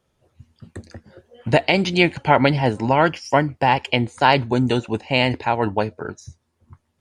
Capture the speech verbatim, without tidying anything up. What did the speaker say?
The engineer compartment has large front, back and side windows with hand-powered wipers.